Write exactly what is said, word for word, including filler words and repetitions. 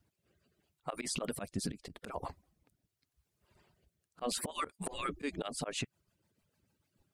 Han visslade faktiskt riktigt bra. Hans far var byggnadsarkitekt.